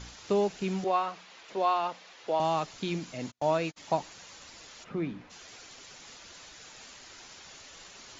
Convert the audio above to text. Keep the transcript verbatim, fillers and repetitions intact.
So Kim Hwa, Chua, Hua Kim, and Oi Kok three.